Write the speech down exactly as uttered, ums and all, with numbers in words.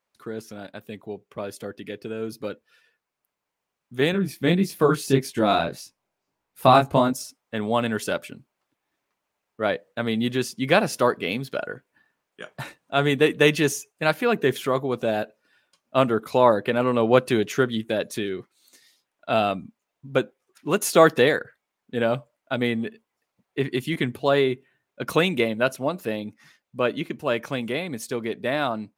Chris, and I, I think we'll probably start to get to those. But Vandy's, Vandy's first six drives, five punts and one interception. Right. I mean, you just you got to start games better. Yeah. I mean, they they just and I feel like they've struggled with that under Clark, and I don't know what to attribute that to. Um, but let's start there. You know, I mean, if if you can play a clean game, that's one thing, but you could play a clean game and still get down.